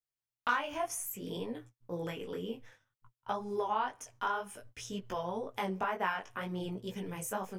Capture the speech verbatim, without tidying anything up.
I have seen lately a lot of people, and by that I mean even myself